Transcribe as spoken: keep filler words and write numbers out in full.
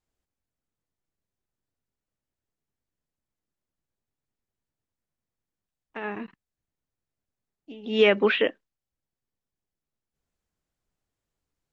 嗯，也不是。